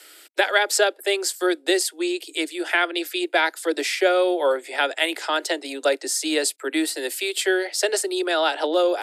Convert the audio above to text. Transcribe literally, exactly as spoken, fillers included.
That wraps up things for this week. If you have any feedback for the show, or if you have any content that you'd like to see us produce in the future, send us an email at hello